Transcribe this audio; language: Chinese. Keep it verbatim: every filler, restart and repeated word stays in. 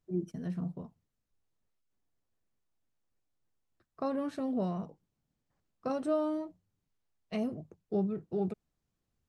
以前的生活。高中生活，高中，哎，我不，我不。